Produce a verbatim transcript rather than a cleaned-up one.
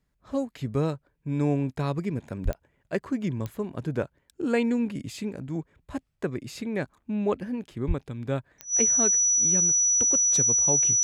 ꯍꯧꯈꯤꯕ ꯅꯣꯡ ꯇꯥꯕꯒꯤ ꯃꯇꯝꯗ ꯑꯩꯈꯣꯏꯒꯤ ꯃꯐꯝ ꯑꯗꯨꯗ ꯂꯩꯅꯨꯡꯒꯤ ꯏꯁꯤꯡ ꯑꯗꯨ ꯐꯠꯇꯕ ꯏꯁꯤꯡꯅ ꯃꯣꯠꯍꯟꯈꯤꯕ ꯃꯇꯝꯗ ꯑꯩꯍꯥꯛ ꯌꯥꯝꯅ ꯇꯨꯀꯠꯆꯕ ꯐꯥꯎꯈꯤ ꯫